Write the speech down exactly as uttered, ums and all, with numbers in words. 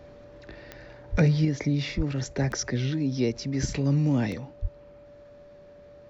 а если еще раз так скажи я тебе сломаю